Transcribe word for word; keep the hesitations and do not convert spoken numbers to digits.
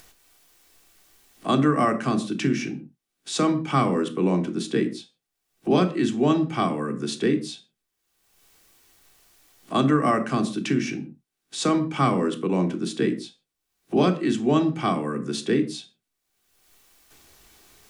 Under our Constitution, some powers belong to the states. What is one power of the states? Under our Constitution, some powers belong to the states. What is one power of the states?